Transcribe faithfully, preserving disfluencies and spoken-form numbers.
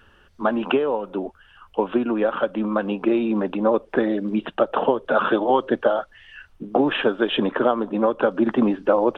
מנהיגי הודו הובילו יחד עם מנהיגי מדינות מתפתחות אחרות את הגוש הזה שנקרא מדינות הבלתי מזדהות